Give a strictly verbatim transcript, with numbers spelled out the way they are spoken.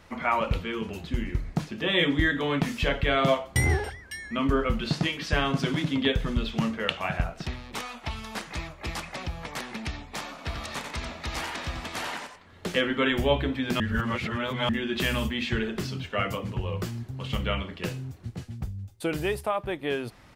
palette available to you. Today we are going to check out a number of distinct sounds that we can get from this one pair of hi-hats. Hey everybody, welcome to the If you're very much new to the channel, be sure to hit the subscribe button below. Let's jump down to the kit. So today's topic is